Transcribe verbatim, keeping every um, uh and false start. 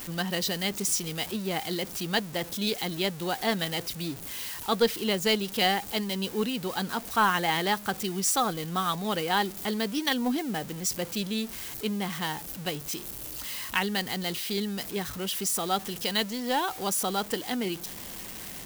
المهرجانات السينمائية التي مدت لي اليد وآمنت بي. أضف إلى ذلك أنني أريد أن أبقى على علاقة وصال مع مونريال، المدينة المهمة بالنسبة لي، إنها بيتي. علما أن الفيلم يخرج في الصالات الكندية والصالات الأمريكية.